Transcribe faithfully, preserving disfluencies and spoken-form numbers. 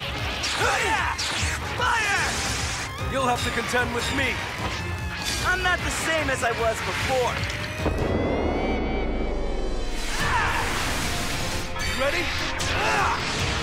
Fire! You'll have to contend with me. I'm not the same as I was before. You ready?